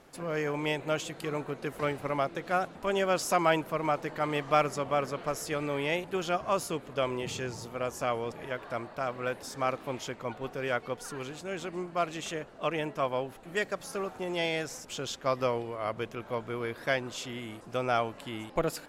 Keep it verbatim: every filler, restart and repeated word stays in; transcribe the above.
swoje umiejętności w kierunku tyfloinformatyka, ponieważ sama informatyka mnie bardzo, bardzo pasjonuje i dużo osób do mnie się zwracało, jak tam tablet, smartfon czy komputer, jak obsłużyć, no i żebym bardziej się orientował. Wiek absolutnie nie jest przeszkodą, aby tylko były chęci do nauki. Po raz